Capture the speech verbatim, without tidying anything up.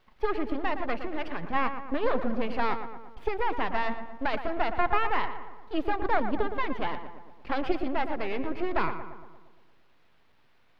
就是群卖菜的生产厂家没有中间商，现在下单买三袋发八袋，一箱不到一顿饭钱，常吃群卖菜的人都知道。